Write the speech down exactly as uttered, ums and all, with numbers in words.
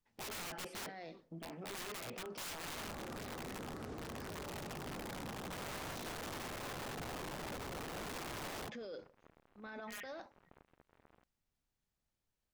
แต่เราไปเสิร์ชแบบร้านไหนต้องจองเถอะมาลองเตอะ